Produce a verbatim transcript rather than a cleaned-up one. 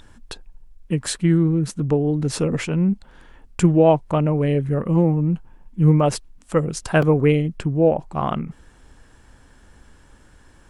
excuse the bold assertion, to walk on a way of your own, you must first have a way to walk on.